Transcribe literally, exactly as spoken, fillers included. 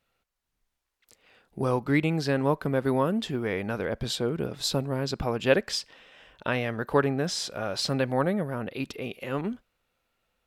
Well, greetings and welcome everyone to another episode of Sunrise Apologetics. I am recording this uh, Sunday morning around eight a.m.